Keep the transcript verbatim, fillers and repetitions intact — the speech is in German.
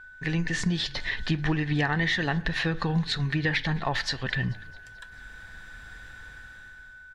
gelingt es nicht, die bolivianische Landbevölkerung zum Widerstand aufzurütteln.